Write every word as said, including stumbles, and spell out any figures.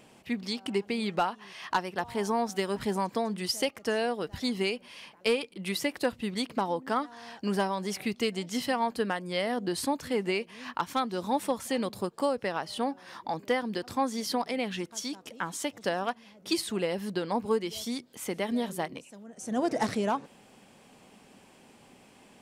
public des Pays-Bas, avec la présence des représentants du secteur privé et du secteur public marocain. Nous avons discuté des différentes manières de s'entraider afin de renforcer notre coopération en termes de transition énergétique, un secteur qui soulève de nombreux défis ces dernières années.